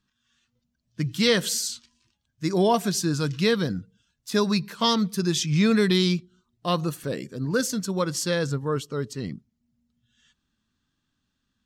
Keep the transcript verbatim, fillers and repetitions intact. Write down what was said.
The gifts, the offices are given till we come to this unity of the faith. And listen to what it says in verse thirteen.